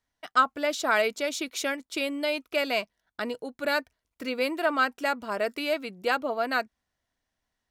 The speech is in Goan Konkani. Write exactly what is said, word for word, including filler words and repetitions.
आपलें शाळेचें शिक्षण चेन्नईत केलें आनी उपरांत त्रिवेंद्रमांतल्या भारतीय विद्याभवनांत